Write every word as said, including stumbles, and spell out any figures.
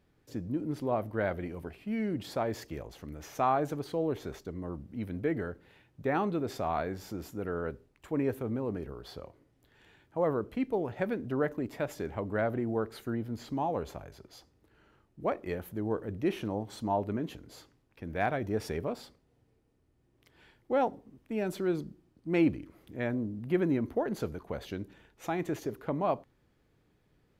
Newton's law of gravity over huge size scales, from the size of a solar system, or even bigger, down to the sizes that are a twentieth of a millimeter or so. However, people haven't directly tested how gravity works for even smaller sizes. What if there were additional small dimensions? Can that idea save us? Well, the answer is maybe. And given the importance of the question, scientists have come up